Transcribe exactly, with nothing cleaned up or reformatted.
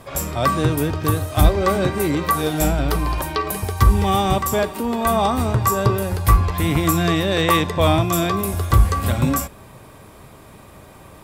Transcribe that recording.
හදවත අවදි කළා මා පැතු ආදර සිහිනයේ පමණි